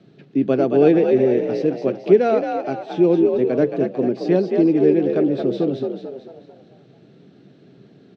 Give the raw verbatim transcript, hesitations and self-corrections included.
Y para poder eh, hacer cualquier acción de carácter comercial tiene que tener el cambio de ozono.